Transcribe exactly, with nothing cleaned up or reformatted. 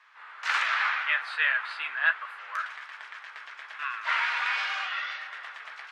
Can't say I've seen that before. Hmm.